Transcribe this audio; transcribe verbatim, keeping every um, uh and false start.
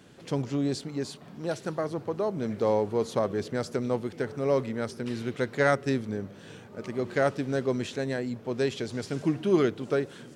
Cheongju jest, jest miastem bardzo podobnym do Wrocławia, jest miastem nowych technologii, miastem niezwykle kreatywnym, takiego kreatywnego myślenia i podejścia, jest miastem kultury. Tutaj